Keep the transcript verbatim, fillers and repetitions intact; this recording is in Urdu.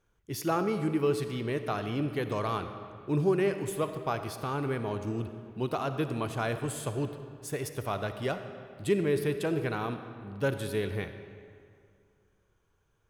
اسلامی یونیورسٹی میں تعلیم کے دوران انہوں نے اس وقت پاکستان میں موجود متعدد مشائخ الصحوت سے استفادہ کیا، جن میں سے چند کے نام درج ذیل ہیں۔